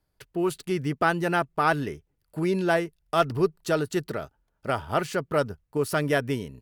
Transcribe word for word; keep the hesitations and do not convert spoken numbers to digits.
पोस्टकी दीपाञ्जना पालले क्विइनलाई 'अद्भुत चलचित्र' र 'हर्षप्रद'को संज्ञा दिइन्।